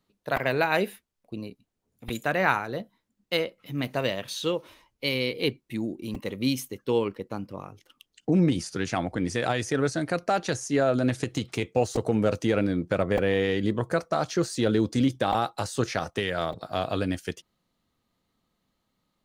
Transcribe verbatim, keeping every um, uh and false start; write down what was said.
tra real life, quindi vita reale, e metaverso e, e più interviste, talk e tanto altro. Un misto, diciamo, quindi se hai sia la versione cartacea sia l'N F T che posso convertire nel, per avere il libro cartaceo, sia le utilità associate a, a, all'N F T.